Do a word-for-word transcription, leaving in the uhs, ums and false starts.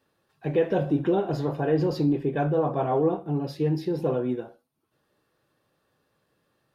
Aquest article es refereix al significat de la paraula en les ciències de la vida.